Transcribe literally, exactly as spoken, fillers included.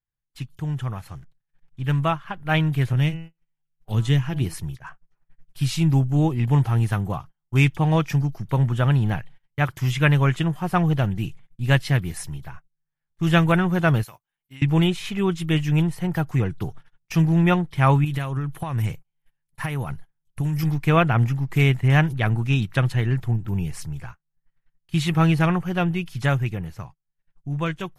직통전화선, 이른바 핫라인 개선에 어제 합의했습니다. 기시 노부오 일본 방위상과 웨이펑어 중국 국방부장은 이날 약 두 시간에 걸친 화상회담 뒤 이같이 합의했습니다. 두 장관은 회담에서 일본이 시료 지배 중인 센카쿠 열도, 중국명 랴오이랴오를 포함해 타이완, 동중국해와 남중국해에 대한 양국의 입장 차이를 논의했습니다. 기시 방위상은 회담 뒤 기자회견에서 우발적